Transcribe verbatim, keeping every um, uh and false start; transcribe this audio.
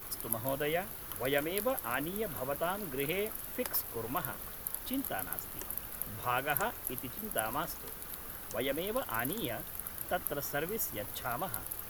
अस्तु महोदय, वयमेव आनीय भवतां गृहे फिक्स् कुर्मः, चिन्ता नास्ति। भागः इति चिन्ता मास्तु, वयमेव आनीय तत्र सर्विस् यच्छामः।